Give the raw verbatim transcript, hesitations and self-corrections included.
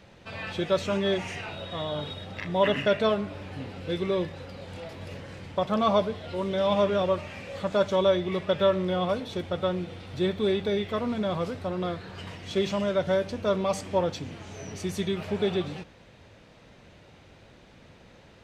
সেটার সঙ্গে model pattern এগুলো পাঠানো হবে, ওর নেওয়া হবে। আবার হাঁটা চলা এগুলো প্যাটার্ন নেওয়া হয়, সেই প্যাটার্ন যেহেতু এইটা এই কারণে নেওয়া হবে কারণ সেই সময় দেখা যাচ্ছে তার মাস্ক পরা ছিল সিসিটিভি ফুটেজে।